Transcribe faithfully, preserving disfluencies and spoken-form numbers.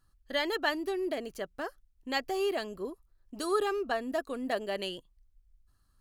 రణబంధుండనిచెప్ప నతైఱఁగు దూరంబఁదకుండంగనే